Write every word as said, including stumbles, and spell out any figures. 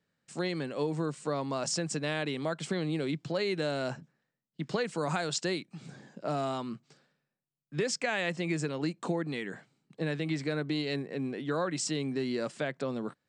Freeman over from uh, Cincinnati, and Marcus Freeman, you know, he played uh, he played for Ohio State. Um, this guy, I think, is an elite coordinator, and I think he's going to be. And and you're already seeing the effect on the